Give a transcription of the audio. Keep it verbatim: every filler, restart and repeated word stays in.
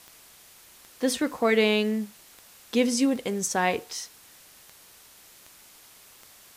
this recording gives you an insight